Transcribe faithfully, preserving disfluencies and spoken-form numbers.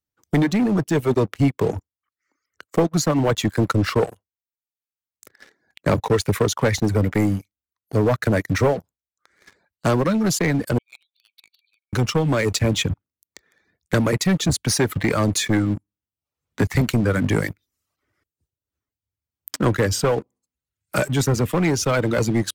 When you're dealing with difficult people, focus on what you can control. Now, of course, the first question is going to be, well, what can I control? And what I'm going to say, is control my attention. Now, my attention specifically onto the thinking that I'm doing. Okay, so uh, just as a funny aside, as we